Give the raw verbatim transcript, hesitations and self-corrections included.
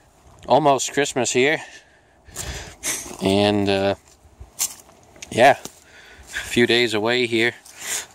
almost Christmas here, and uh, yeah, a few days away here.